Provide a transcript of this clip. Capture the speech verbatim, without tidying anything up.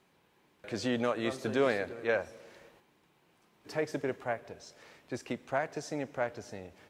Because you're not used to doing it, yeah. It takes a bit of practice. Just keep practicing and practicing.